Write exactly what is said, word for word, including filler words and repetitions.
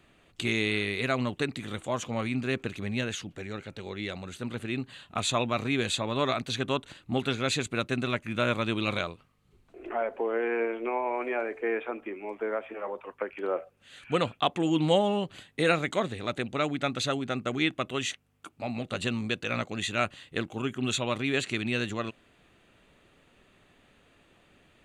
que era un autèntic reforç com a vindre perquè venia de superior categoria. Ens estem referint a Salva Ribes. Salvador, antes que tot, moltes gràcies per atendre la crida de Ràdio Vila-real. Eh, pues no n'hi ha de què, Santi. Moltes gràcies a vosaltres per cridar. Bueno, ha plogut molt, era, recorde, la temporada vuitanta-set vuitanta-vuit, per tots, molta gent veterana coneixerà el currículum de Salva Ribes, que venia de jugar